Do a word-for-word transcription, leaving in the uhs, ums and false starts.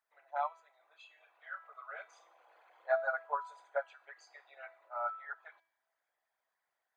housing in this unit here for the rinse. And then, of course, this has got your big skid unit uh, here.